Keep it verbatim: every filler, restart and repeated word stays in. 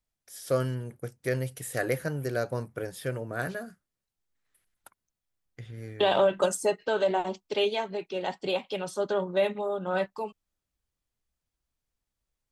son cuestiones que se alejan de la comprensión humana. Eh, O el concepto de las estrellas, de que las estrellas que nosotros vemos no es como